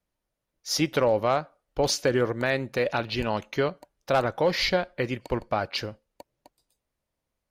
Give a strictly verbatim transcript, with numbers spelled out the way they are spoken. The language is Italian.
Si trova posteriormente al ginocchio, tra la coscia ed il polpaccio.